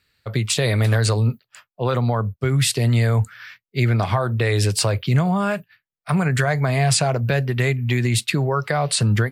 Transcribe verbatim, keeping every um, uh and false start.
up each day. I mean, there's a, a little more boost in you. Even the hard days, it's like, you know what? I'm going to drag my ass out of bed today to do these two workouts and drink